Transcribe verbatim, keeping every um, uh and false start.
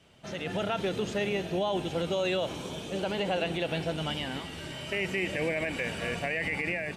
Serie, fue rápido tu serie, tu auto sobre todo, digo, eso también te deja tranquilo pensando mañana, ¿no? Sí, sí, seguramente. Eh, sabía que quería